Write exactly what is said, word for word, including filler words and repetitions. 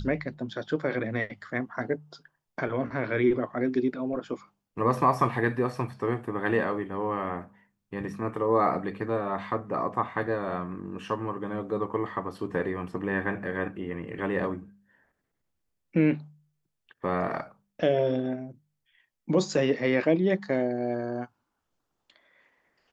أسماك أنت مش هتشوفها غير هناك، فاهم؟ حاجات ألوانها غريبة وحاجات جديدة أول مرة أشوفها. انا بسمع اصلا الحاجات دي اصلا في الطبيعة بتبقى غالية قوي، اللي هو يعني سمعت اللي هو قبل كده حد قطع حاجة من الشعاب المرجانية والجو كله حبسوه تقريبا بسبب اللي هي غالية غالي يعني غالية قوي. امم ف آه بص، هي هي غالية ك